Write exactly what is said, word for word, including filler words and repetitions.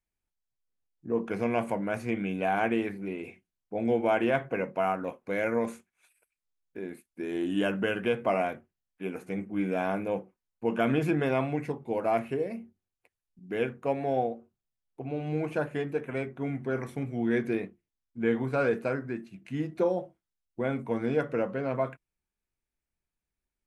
lo que son las farmacias similares de, pongo varias, pero para los perros, este, y albergues para que lo estén cuidando. Porque a mí sí me da mucho coraje ver cómo, cómo mucha gente cree que un perro es un juguete. Le gusta de estar de chiquito, juegan con ellas, pero apenas va